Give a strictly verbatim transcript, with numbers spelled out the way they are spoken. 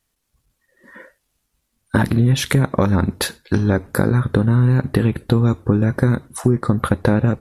Agnieszka Holland, la galardonada directora polaca, fue contratada